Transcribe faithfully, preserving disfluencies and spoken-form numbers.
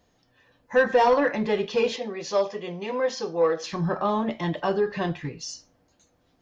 Her valor and dedication resulted in numerous awards from her own and other countries.